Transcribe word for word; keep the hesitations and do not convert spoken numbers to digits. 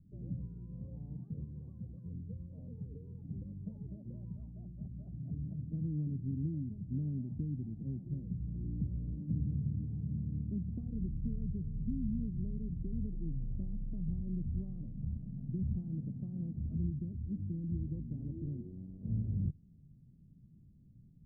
Everyone is relieved knowing that David is okay. In spite of the scare, just two years later, David is back behind the throttle. This time at the finals of an event in San Diego, California.